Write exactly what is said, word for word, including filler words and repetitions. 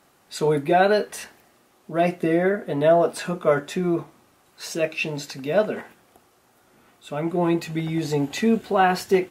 So we've got it right there, and now let's hook our two sections together. So I'm going to be using two plastic